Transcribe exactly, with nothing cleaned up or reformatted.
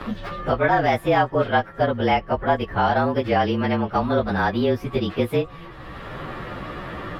कपड़ा वैसे आपको रख कर ब्लैक कपड़ा दिखा रहा हूँ कि जाली मैंने मुकम्मल बना दी है उसी तरीके से।